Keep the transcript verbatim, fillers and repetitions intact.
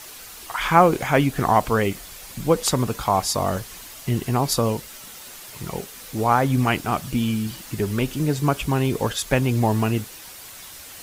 how how you can operate, what some of the costs are, and, and also, you know, why you might not be either making as much money or spending more money